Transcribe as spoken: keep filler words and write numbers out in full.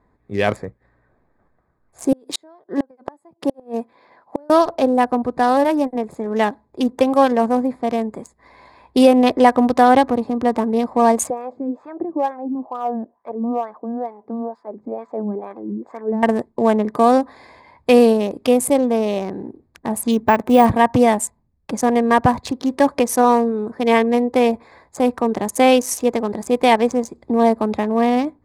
y de Arce. Sí, yo lo que pasa es que juego en la computadora y en el celular, y tengo los dos diferentes. Y en la computadora, por ejemplo, también juego al C S, y siempre juego al mismo juego, el modo de juego en todos, el C S o en el celular o en el codo, eh, que es el de así partidas rápidas, que son en mapas chiquitos, que son generalmente seis contra seis, siete contra siete, a veces nueve contra nueve.